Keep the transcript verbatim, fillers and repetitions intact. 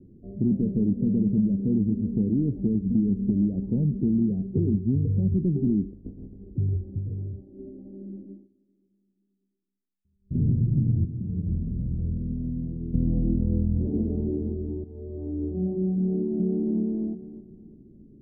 Βρείτε περισσότερες ενδιαφέρουσες ιστορίες στο sbs.com.au κάθετος Greek.